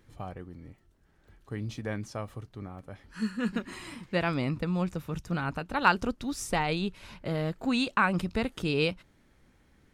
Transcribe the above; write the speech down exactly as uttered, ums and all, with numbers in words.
fare, quindi coincidenza fortunata. Veramente molto fortunata. Tra l'altro tu sei eh, qui anche perché